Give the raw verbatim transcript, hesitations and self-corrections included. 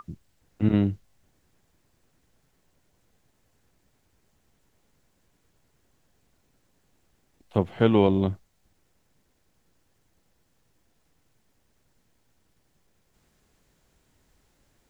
امم. طب حلو والله.